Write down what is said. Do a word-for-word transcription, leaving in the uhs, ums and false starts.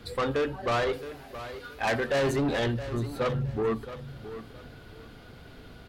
It is funded by advertising and through sub board.